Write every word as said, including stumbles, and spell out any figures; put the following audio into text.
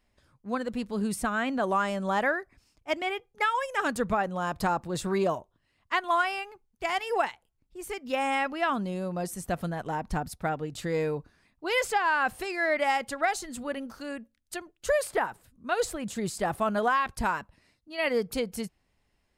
One of the people who signed the lying letter admitted knowing the Hunter Biden laptop was real and lying anyway. He said, yeah, we all knew most of the stuff on that laptop's probably true. We just uh, figured that the Russians would include some true stuff, mostly true stuff on the laptop, you know, to, to, to